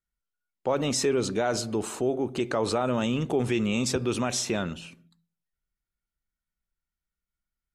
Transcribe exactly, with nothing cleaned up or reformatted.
Podem ser os gases do fogo que causaram a inconveniência dos marcianos.